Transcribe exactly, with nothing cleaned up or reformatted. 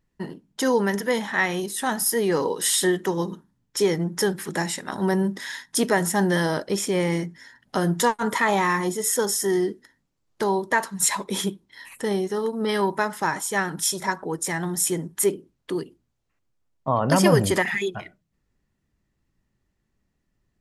嗯，就我们这边还算是有十多间政府大学嘛，我们基本上的一些嗯状态啊，还是设施都大同小异，对，都没有办法像其他国家那么先进，对，哦，而且那么你我觉得还